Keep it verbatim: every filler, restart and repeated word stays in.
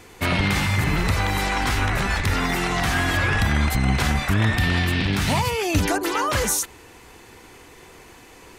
Hey, good morning.